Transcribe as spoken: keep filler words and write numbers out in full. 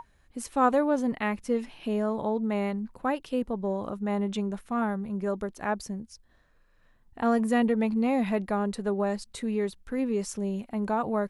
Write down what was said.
His father was an active, hale old man, quite capable of managing the farm in Gilbert's absence. Alexander McNair had gone to the West two years previously and got work